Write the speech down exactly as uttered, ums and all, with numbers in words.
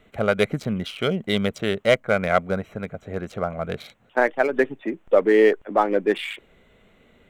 খেলা দেখেছেন নিশ্চয়ই। এই ম্যাচে এক রানে আফগানিস্তানের কাছে হেরেছে বাংলাদেশ। হ্যাঁ, খেলা দেখেছি। তবে বাংলাদেশ